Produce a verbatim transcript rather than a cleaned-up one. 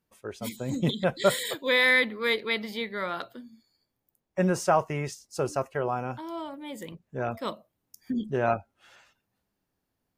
or something. where, where where did you grow up? In the Southeast, so South Carolina. Oh, amazing. Yeah. Cool. Yeah.